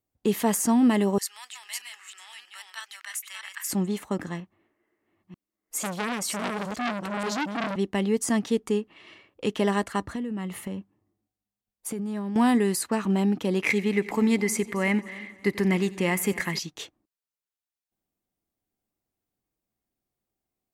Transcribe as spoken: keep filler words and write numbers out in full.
effaçant malheureusement du même mouvement une bonne part du pastel à son vif regret. Sylvia l'assura qu'il n'avait pas lieu de s'inquiéter et qu'elle rattraperait le mal fait. C'est néanmoins le soir même qu'elle écrivit le premier de ses poèmes de tonalité assez tragique.